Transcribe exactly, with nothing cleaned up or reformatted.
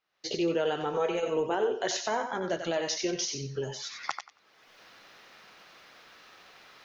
Descriure la memòria global es fa amb declaracions simples.